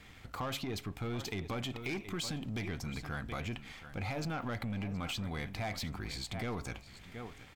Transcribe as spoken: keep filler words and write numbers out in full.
Karski has proposed a budget eight percent bigger than the current budget, but has not recommended much in the way of tax increases to go with it.